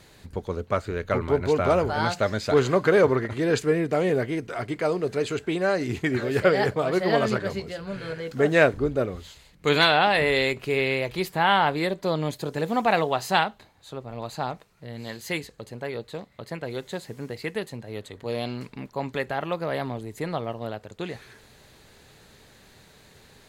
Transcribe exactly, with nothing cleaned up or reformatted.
Un poco de paz y de calma por, por, en, esta, claro, en esta mesa. Pues no creo, porque quieres venir también. Aquí aquí cada uno trae su espina y digo, ya pues veremos, a ver cómo la sacamos. Beñat, cuéntanos. Pues nada, eh, que aquí está abierto nuestro teléfono para el WhatsApp, solo para el WhatsApp, en el seis ochenta y ocho, ochenta y ocho, setenta y siete, ochenta y ocho. Y pueden completar lo que vayamos diciendo a lo largo de la tertulia.